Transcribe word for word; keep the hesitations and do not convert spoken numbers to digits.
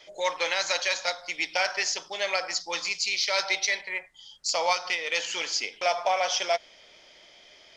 coordonează această activitate, să punem la dispoziție și alte centre sau alte resurse. La Pala și la